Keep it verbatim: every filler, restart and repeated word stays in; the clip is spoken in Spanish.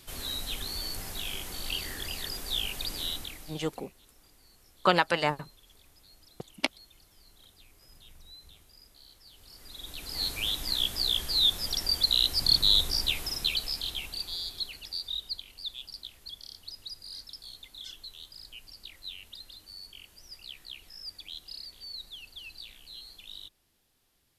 Yuku. Con la pelea.